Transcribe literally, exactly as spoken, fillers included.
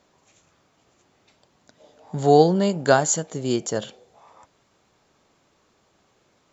волны гасят ветер